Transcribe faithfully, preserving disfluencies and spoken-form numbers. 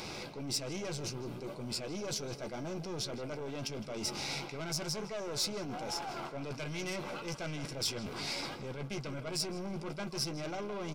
comisarías o subcomisarías o destacamentos a lo largo y ancho del país, que van a ser cerca de doscientas cuando termine esta administración. Eh, repito, me parece muy importante señalarlo.